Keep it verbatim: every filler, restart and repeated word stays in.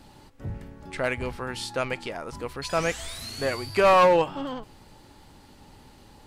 Try to go for her stomach. Yeah, let's go for her stomach. There we go.